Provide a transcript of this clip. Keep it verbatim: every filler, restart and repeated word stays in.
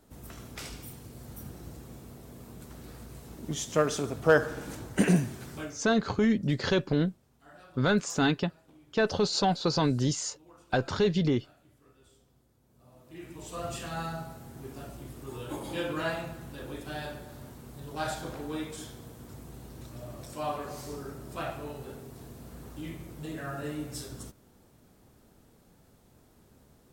cinq rue du Crépon, vingt-cinq, quatre cent soixante-dix à Trévillers.